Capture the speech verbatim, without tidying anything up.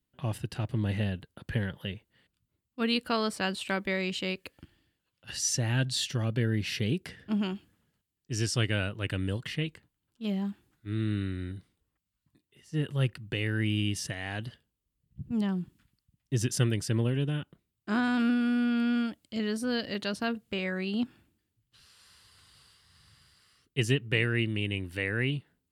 off the top of my head, apparently. What do you call a sad strawberry shake? A sad strawberry shake? Mm-hmm. Is this like a like a milkshake? Yeah. Hmm. Is it like berry sad? No. Is it something similar to that? Um, it is a. It does have berry. Is it berry meaning very?